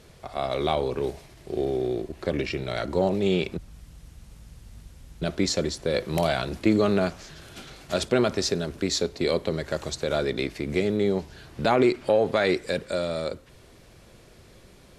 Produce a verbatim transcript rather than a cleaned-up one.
Lauru u Krležinoj agoniji. Napisali ste Moja Antigona. Spremate se napisati o tome kako ste radili Ifigeniju. Da li ovaj